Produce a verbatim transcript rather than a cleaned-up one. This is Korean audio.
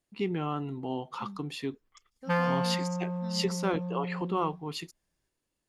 끼면 뭐 음. 가끔씩 어 식사 효도. 식사할 때 어 음. 효도하고 식